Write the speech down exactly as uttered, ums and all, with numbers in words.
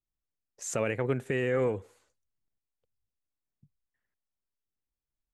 สวัสดีครับคุณฟิล